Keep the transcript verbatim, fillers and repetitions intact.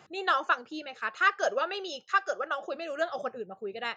นี่น้องฟังพี่ไหมคะถ้าเกิดว่าไม่มีถ้าเกิดว่าน้องคุยไม่รู้เรื่องเอาคนอื่นมาคุยก็ได้